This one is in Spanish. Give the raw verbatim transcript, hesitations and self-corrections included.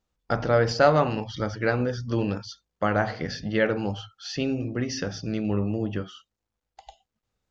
Atravesábamos las grandes dunas, parajes yermos sin brisas ni murmullos.